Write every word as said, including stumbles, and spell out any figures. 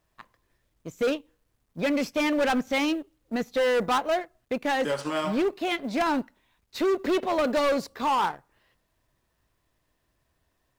You see? You understand what I'm saying, Mister Butler? Because yes, ma'am. You can't junk two people ago's car.